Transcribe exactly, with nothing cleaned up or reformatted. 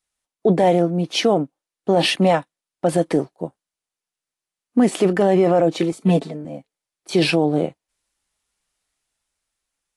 ударил мечом плашмя по затылку. Мысли в голове ворочались медленные, тяжелые.